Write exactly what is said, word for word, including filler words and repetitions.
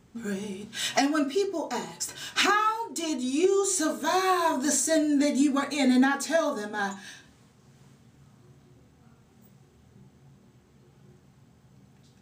Right. And when people ask, how did you survive the sin that you were in? And I tell them, I,